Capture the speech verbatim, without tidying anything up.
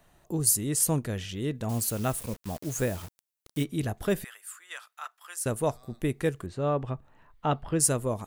osé s'engager dans un affrontement ouvert et il a préféré fuir après avoir coupé quelques arbres, après avoir